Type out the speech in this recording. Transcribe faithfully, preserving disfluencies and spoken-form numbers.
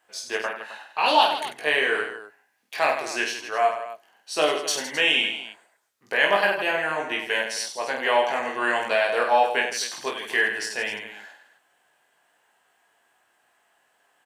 It's different. I like to compare kind of positions, right? So to me, Bama had it down here on defense. Well, I think we all kind of agree on that. Their offense completely carried this team.